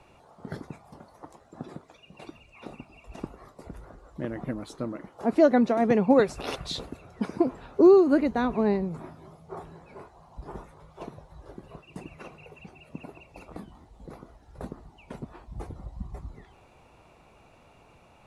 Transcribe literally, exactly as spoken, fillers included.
Man, I can't my stomach. I feel like I'm driving a horse. Ooh, look at that one.